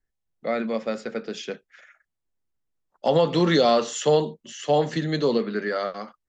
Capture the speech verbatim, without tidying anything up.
Galiba felsefe taşı. Ama dur ya, son son filmi de olabilir ya.